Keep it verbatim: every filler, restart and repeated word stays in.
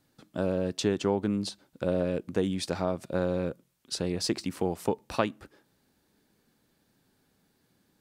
uh, church organs, uh, they used to have, uh, say, a sixty-four foot pipe